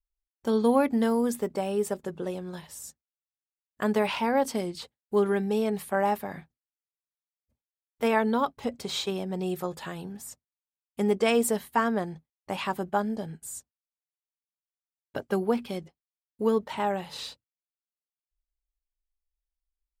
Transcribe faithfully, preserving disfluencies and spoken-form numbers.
The Lord knows the days of the blameless, and their heritage will remain forever. They are not put to shame in evil times. In the days of famine they have abundance. But the wicked will perish.